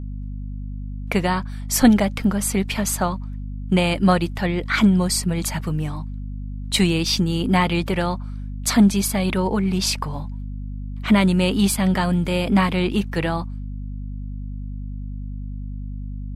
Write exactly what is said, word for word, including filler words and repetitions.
그가 손 같은 것을 펴서 내 머리털 한 모숨을 잡으며 주의 신이 나를 들어 천지 사이로 올리시고 하나님의 이상 가운데 나를 이끌어